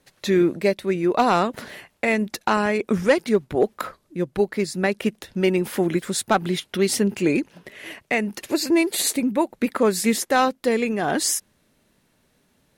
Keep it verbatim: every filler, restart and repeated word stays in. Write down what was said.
to get where you are. And I read your book. Your book is Make It Meaningful. It was published recently. And it was an interesting book because you start telling us